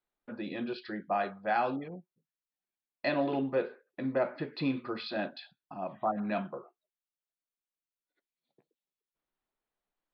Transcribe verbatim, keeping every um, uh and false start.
the industry by value, and a little bit, and about fifteen percent uh, by number.